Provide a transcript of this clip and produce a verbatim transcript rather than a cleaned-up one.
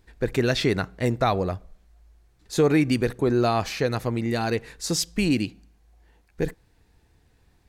perché la cena è in tavola. Sorridi per quella scena familiare, sospiri per